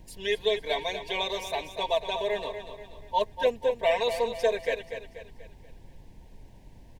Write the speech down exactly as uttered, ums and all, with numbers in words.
କାଶ୍ମୀରର ଗ୍ରାମାଞ୍ଚଳର ଶାନ୍ତ ବାତାବରଣ ଅତ୍ୟନ୍ତ ପ୍ରାଣ ସଞ୍ଚାରକାରୀ।